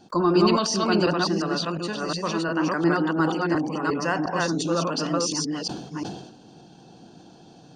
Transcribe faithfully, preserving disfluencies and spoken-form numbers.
Com a mínim el cinquanta per cent de les dutxes disposen de tancament automàtic temporalitzat o sensor de presència.